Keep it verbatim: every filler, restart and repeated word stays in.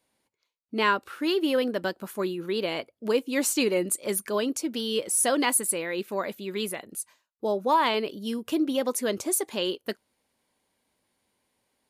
Now, previewing the book before you read it with your students is going to be so necessary for a few reasons. Well, one, you can be able to anticipate the